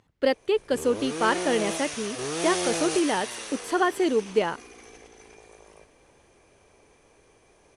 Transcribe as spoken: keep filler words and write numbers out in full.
प्रत्येक कसोटी पार करण्यासाठी त्या कसोटीलाच उत्सवाचे रूप द्या.